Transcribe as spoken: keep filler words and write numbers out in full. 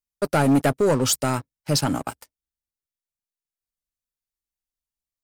Jotain, mitä puolustaa, he sanovat.